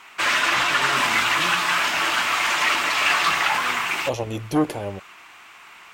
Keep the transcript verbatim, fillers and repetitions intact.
Oh, j'en ai deux carrément.